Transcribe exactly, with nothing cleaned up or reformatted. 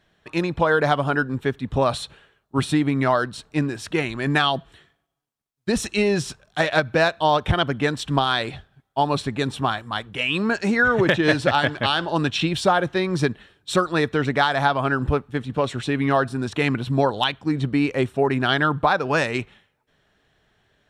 any player to have one hundred fifty plus receiving yards in this game. And now this is a, a bet uh, kind of against my, almost against my, my game here, which is I'm, I'm on the Chiefs side of things. And certainly if there's a guy to have one hundred fifty plus receiving yards in this game, it is more likely to be a forty-niner. By the way,